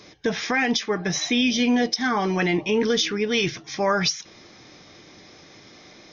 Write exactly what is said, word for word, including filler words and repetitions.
The French were besieging the town when an English relief force